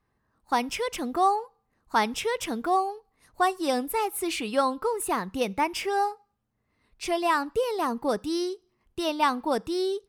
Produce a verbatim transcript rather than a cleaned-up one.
还车成功，还车成功，欢迎再次使用共享电单车。车辆电量过低，电量过低，